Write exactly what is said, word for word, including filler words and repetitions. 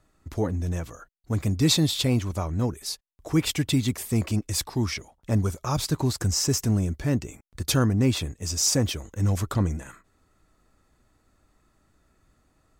important than ever. When conditions change without notice, quick strategic thinking is crucial. And with obstacles consistently impending, determination is essential in overcoming them.